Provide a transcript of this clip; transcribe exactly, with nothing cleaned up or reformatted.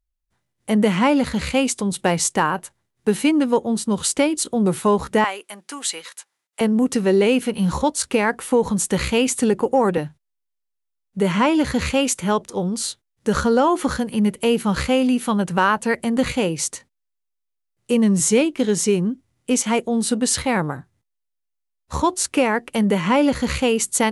En de Heilige Geest ons bijstaat, bevinden we ons nog steeds onder voogdij en toezicht, en moeten we leven in Gods kerk volgens de geestelijke orde. De Heilige Geest helpt ons, de gelovigen, in het evangelie van het water en de geest. In een zekere zin is Hij onze beschermer. Gods kerk en de Heilige Geest zijn